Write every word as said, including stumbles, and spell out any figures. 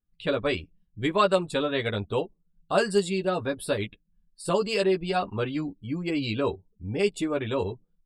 వ్యాఖ్యలపై వివాదం చెలరేగడంతో Al Jazeera web site Saudi Arabia మరియు యుఎఇలో మే చివరిలో